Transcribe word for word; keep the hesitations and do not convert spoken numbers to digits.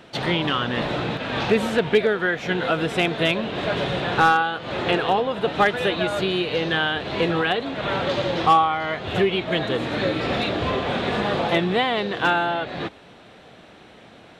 Screen on it. This is a bigger version of the same thing, uh, and all of the parts that you see in uh, in red are three D printed. And then uh,